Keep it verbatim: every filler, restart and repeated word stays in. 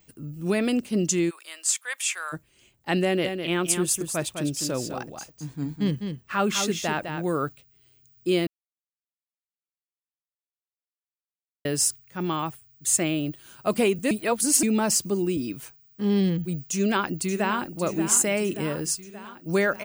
women can do in Scripture, and then it, then it answers, answers the question, the question so, so what? what? Mm-hmm. Mm-hmm. How, How should, should that, that work in is come off saying, okay, this, this you must believe. Mm. We do not do, do that. Not do what that, we say is, where